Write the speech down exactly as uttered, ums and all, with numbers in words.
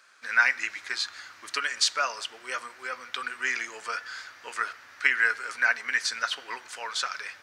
ninety because we've done it in spells, but we haven't we haven't done it really over over a period of, of ninety minutes, and that's what we're looking for on Saturday.